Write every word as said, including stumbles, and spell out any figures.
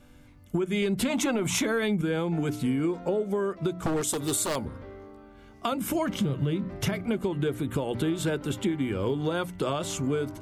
with the intention of sharing them with you over the course of the summer. Unfortunately, technical difficulties at the studio left us with